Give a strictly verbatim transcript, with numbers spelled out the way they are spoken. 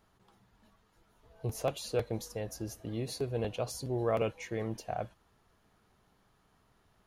In such circumstances the use of an adjustable rudder trim tab